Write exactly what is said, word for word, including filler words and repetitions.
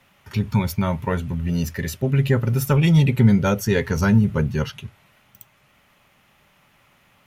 откликнулась на просьбу Гвинейской Республики о предоставлении рекомендаций и оказании поддержки.